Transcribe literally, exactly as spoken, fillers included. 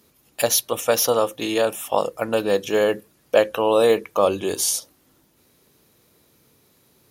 as Professor of the Year for undergraduate baccalaureate colleges.